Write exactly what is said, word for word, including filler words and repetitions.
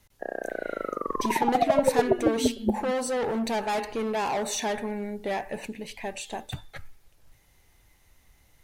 Die Vermittlung fand durch Kurse unter weitgehender Ausschaltung der Öffentlichkeit statt.